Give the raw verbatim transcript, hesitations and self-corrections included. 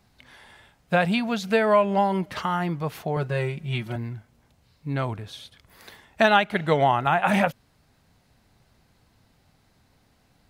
that he was there a long time before they even noticed. And I could go on. I, I have